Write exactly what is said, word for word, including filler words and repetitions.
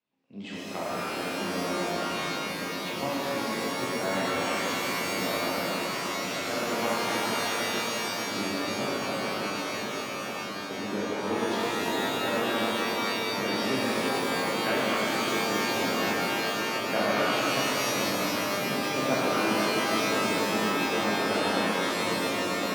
Niciun caz.